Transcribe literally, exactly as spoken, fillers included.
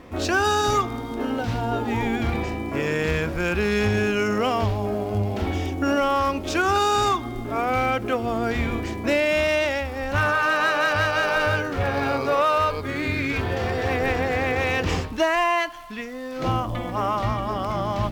to love you if it is wrong, wrong to adore you, then I'd rather be dead than live on.